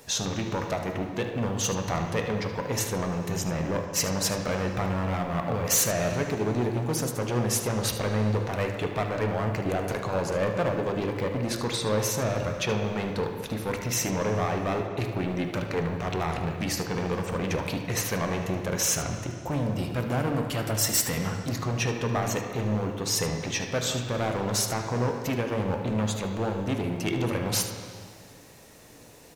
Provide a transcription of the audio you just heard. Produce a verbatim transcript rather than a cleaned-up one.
sono riportate tutte, non sono tante, è un gioco estremamente snello. Siamo sempre nel panorama O S R, che devo dire che in questa stagione stiamo spremendo parecchio, parleremo anche di altre cose, eh, però devo dire che il discorso O S R c'è un momento di fortissimo revival e quindi perché non parlarne, visto che vengono fuori giochi estremamente interessanti. Quindi, per dare un'occhiata al sistema, il concetto base è molto semplice. Per superare un ostacolo tireremo il nostro buon di venti e dovremo